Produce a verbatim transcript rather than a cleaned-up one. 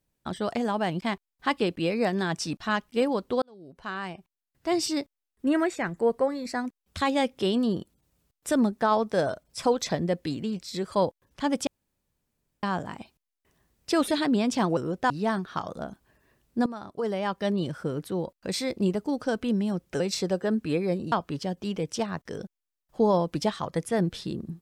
啊，说哎，老板你看他给别人啊几趴，给我多了五趴哎，但是你有没有想过供应商他要给你这么高的抽成的比例之后，他的价下来，就算他勉强我得到一样好了，那么为了要跟你合作，可是你的顾客并没有维持的跟别人要比较低的价格或比较好的赠品，